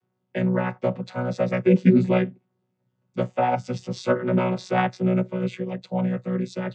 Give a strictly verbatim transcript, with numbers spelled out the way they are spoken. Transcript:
and racked up a ton of sacks. I think he was like the fastest a certain amount of sacks in N F L history, like twenty or thirty sacks